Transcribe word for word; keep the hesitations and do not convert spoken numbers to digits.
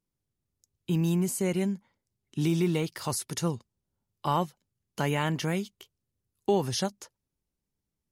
I miniserien Lily Lake Hospital av Diane Drake, oversatt